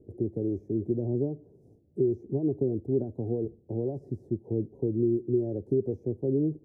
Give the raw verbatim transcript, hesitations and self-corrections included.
értékelésünk idehaza, és vannak olyan túrák, ahol, ahol azt hiszük, hogy, hogy mi, mi erre képesek vagyunk,